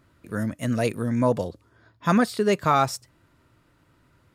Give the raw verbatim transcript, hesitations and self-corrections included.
Lightroom and Lightroom Mobile. How much do they cost?